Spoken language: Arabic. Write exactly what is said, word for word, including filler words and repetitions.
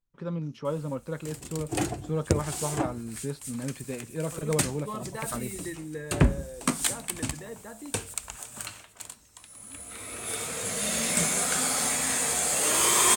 كده من شويه زي ما قلت لك، لقيت صوره صوره كده واحد صاحبي على الفيس من ايام ابتدائي، ايه رايك اجي اوريه لك وافرجك عليه؟ الصور بتاعتي لل في الابتدائي بتاعتي